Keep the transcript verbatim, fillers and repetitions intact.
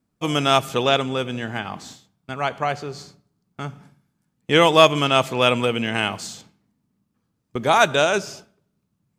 them enough to let them live in your house. Isn't that right, Prices? Huh? You don't love them enough to let them live in your house. But God does.